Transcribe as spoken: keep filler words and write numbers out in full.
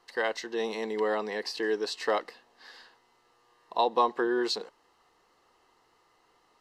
scratch or ding anywhere on the exterior of this truck. All bumpers